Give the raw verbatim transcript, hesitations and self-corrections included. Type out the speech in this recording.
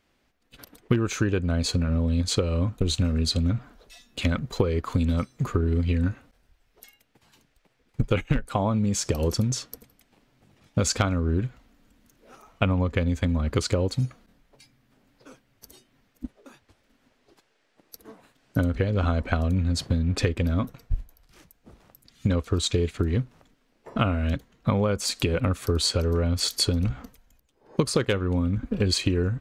We retreated nice and early, so there's no reason I can't play cleanup crew here. They're calling me skeletons. That's kind of rude. I don't look anything like a skeleton. Okay, the High Paladin has been taken out. No first aid for you. Alright, let's get our first set of rests in. Looks like everyone is here